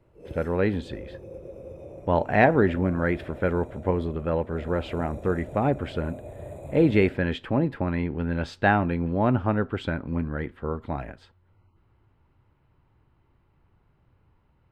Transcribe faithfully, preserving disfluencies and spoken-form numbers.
federal agencies. While average win rates for federal proposal developers rest around thirty-five percent, A J finished twenty twenty with an astounding one hundred percent win rate for her clients.